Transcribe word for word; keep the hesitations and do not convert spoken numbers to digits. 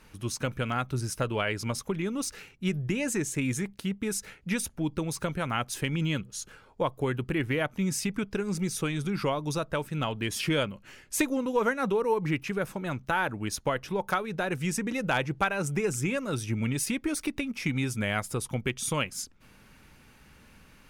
dos campeonatos estaduais masculinos e dezesseis equipes disputam os campeonatos femininos. O acordo prevê, a princípio, transmissões dos jogos até o final deste ano. Segundo o governador, o objetivo é fomentar o esporte local e dar visibilidade para as dezenas de municípios que têm times nestas competições.